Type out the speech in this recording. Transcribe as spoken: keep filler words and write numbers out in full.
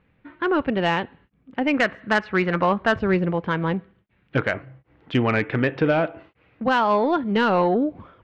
I'm open to that. I think that's that's reasonable. That's a reasonable timeline. Okay. Do you want to commit to that? Well, no,